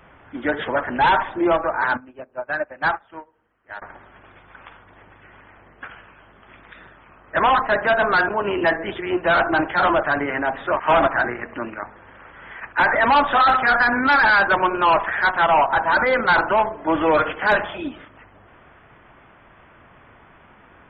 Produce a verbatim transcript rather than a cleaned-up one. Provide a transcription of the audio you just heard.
اینجا صحبت نفس میاد و اهمیت دادن به نفس و امام سجاد مضمونی نزدیک به این دارد من کرامت علیه نفسه حامت علیه دنیا. از امام سوال کردن من اعظم الناس خطرا، از همه مردم بزرگتر کیست؟